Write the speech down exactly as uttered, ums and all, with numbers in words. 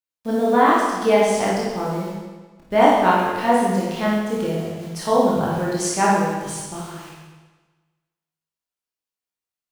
When the last guest had departed, Beth got her cousin to Kemp together and told him of her discovery of the spy.